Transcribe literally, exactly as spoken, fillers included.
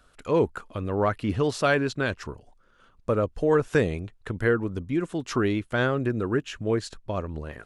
Oak on the rocky hillside is natural, but a poor thing compared with the beautiful tree found in the rich, moist bottomland.